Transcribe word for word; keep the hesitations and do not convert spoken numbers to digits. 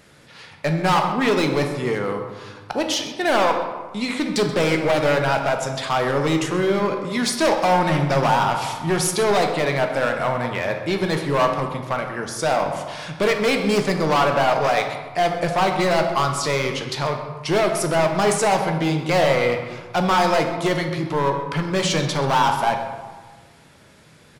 and not really with you, which, you know, you could debate whether or not that's entirely true. You're still owning the laugh. You're still like getting up there and owning it, even if you are poking fun of yourself. But it made me think a lot about like, if I get up on stage and tell jokes about myself and being gay, am I like giving people permission to laugh at